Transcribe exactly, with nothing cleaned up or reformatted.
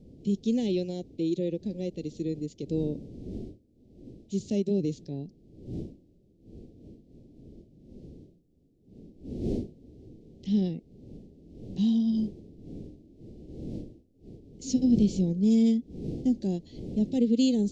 できないよなっていろいろ考えたりするんですけど、実際どうですか？はい。ああ、そうですよね。なんかやっぱりフリーランス